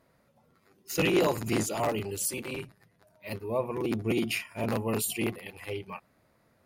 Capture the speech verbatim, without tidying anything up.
Three of these are in the city, at Waverley Bridge, Hanover Street and Haymarket.